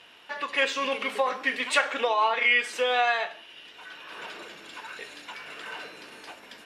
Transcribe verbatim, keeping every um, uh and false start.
detto che sono più forti di Chuck Norris.